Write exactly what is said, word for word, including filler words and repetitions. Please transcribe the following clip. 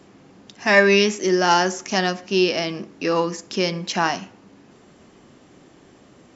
Harry Elias Kenneth Kee and Yeo Kian Chye